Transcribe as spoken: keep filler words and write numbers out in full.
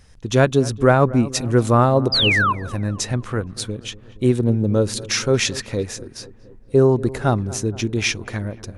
The judges browbeat and reviled the prisoner with an intemperance which, even in the most atrocious cases, ill becomes the judicial character.